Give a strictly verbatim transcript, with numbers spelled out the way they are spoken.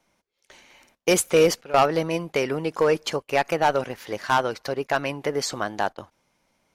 Este es probablemente el único hecho que ha quedado reflejado históricamente de su mandato.